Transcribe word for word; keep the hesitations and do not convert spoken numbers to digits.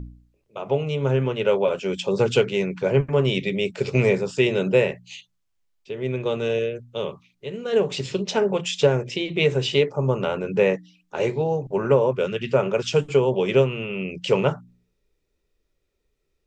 마복님 할머니라고 아주 전설적인 그 할머니 이름이 그 동네에서 쓰이는데 재밌는 거는 어 옛날에 혹시 순창고추장 티비에서 씨에프 한번 나왔는데 아이고 몰라 며느리도 안 가르쳐줘 뭐 이런 기억나?